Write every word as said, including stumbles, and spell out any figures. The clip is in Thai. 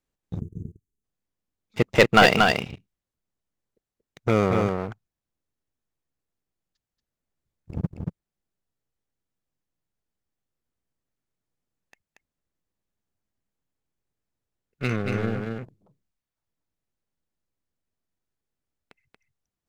เผ็ดเผ็ดหน่อยหน่อยเอออืม